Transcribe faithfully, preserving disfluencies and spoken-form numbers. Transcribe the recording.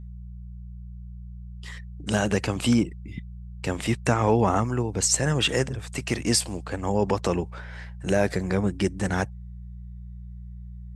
لا ده كان في كان في بتاع هو عامله، بس انا مش قادر افتكر اسمه، كان هو بطله. لا كان جامد جدا.